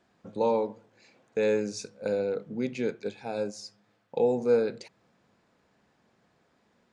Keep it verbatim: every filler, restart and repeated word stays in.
blog, there's a widget that has all the